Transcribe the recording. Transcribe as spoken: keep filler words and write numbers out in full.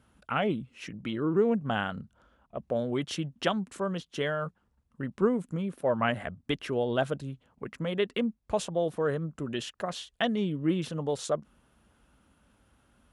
I should be a ruined man. Upon which he jumped from his chair, reproved me for my habitual levity, which made it impossible for him to discuss any reasonable subject.